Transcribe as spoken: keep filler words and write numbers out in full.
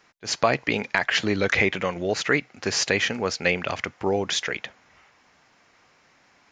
Despite being actually located on Wall Street, this station was named after Broad Street.